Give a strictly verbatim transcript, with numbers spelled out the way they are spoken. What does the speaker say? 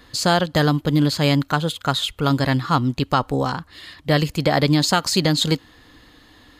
besar dalam penyelesaian kasus-kasus pelanggaran H A M di Papua. Dalih tidak adanya saksi dan sulit